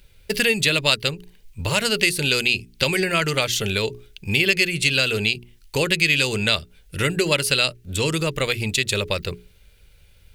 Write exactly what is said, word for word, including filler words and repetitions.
Catherine జలపాతం భారతదేశంలోని తమిళనాడు రాష్ట్రంలో నీలగిరి జిల్లాలోని కోటగిరిలో ఉన్న రెండు వరసల జోరుగా ప్రవహించే జలపాతం.